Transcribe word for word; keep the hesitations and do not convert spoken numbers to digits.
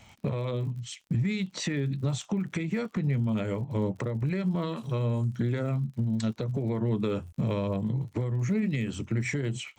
Видите, насколько я понимаю, проблема для такого рода вооружений заключается в